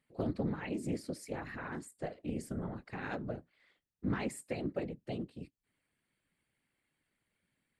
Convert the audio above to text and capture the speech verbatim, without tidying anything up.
Quanto mais isso se arrasta e isso não acaba, mais tempo ele tem que